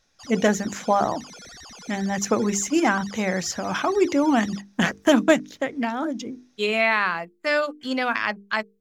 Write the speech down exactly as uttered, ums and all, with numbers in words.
it doesn't flow. And that's what we see out there. So how are we doing with technology? Yeah. So, you know, I, I